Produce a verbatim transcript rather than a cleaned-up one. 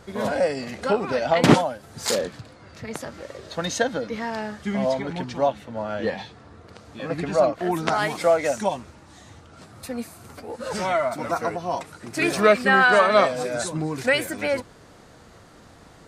Hey, called it. How am I? Safe. twenty-seven. twenty-seven? Yeah. Do we need oh, to get I'm looking rough for my age. Yeah. yeah. I'm looking rough. All of that. Like, try again. Gone. twenty-four. Right, what, that other half? Do you reckon we've got enough? Yeah, yeah. The smallest bit.